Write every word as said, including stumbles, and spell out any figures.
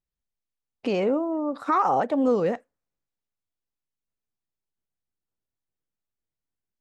kiểu khó ở trong người á.